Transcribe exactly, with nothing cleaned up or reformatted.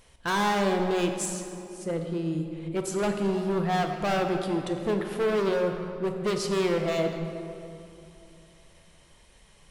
"Aye, mates," said he, "it's lucky you have barbecue to think for you with this here head."